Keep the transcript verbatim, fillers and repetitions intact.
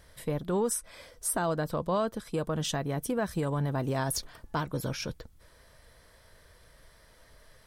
فردوس، سعادت آباد، خیابان شریعتی و خیابان ولیعصر برگزار شد.